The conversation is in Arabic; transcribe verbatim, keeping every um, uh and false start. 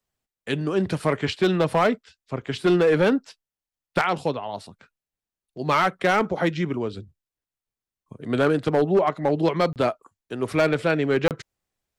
انه انت فركشت لنا فايت، فركشت لنا ايفنت، تعال خد على راسك ومعاك كامب وحيجيب الوزن. ما دام انت موضوعك موضوع مبدأ انه فلان فلاني ما جابش